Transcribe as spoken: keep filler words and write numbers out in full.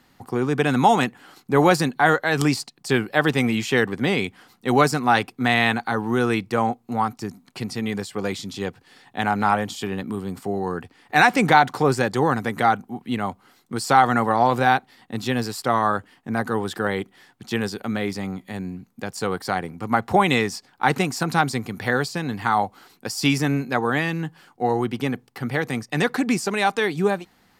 Well, clearly, but in the moment, there wasn't, or at least to everything that you shared with me, it wasn't like, man, I really don't want to continue this relationship and I'm not interested in it moving forward. And I think God closed that door, and I think God, you know, was sovereign over all of that. And Jenna's a star, and that girl was great, but Jenna's amazing, and that's so exciting. But my point is, I think sometimes in comparison and how a season that we're in, or we begin to compare things, and there could be somebody out there, you have